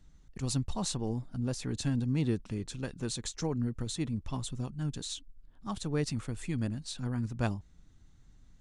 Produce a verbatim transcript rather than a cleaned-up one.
It was impossible, unless he returned immediately, to let this extraordinary proceeding pass without notice. After waiting for a few minutes, I rang the bell.